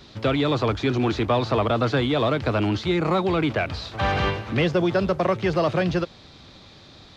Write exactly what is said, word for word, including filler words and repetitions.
Victòria a les eleccions municipals celebrades ahir alhora que denuncia irregularitats. Més de vuitanta parròquies de la franja de...